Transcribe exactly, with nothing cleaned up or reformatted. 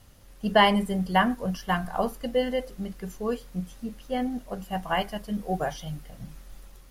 Die Beine sind lang und schlank ausgebildet mit gefurchten Tibien und verbreiterten Oberschenkeln.